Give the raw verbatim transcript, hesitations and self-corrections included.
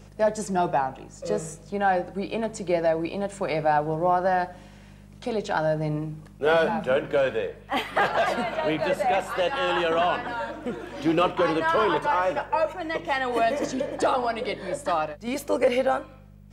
There are just no boundaries. Just, you know, we're in it together, we're in it forever. We'll rather kill each other than... No, don't go there. We discussed that earlier on. Do not go to the toilet either. Open that can of worms that you don't want to get me started. Do you still get hit on?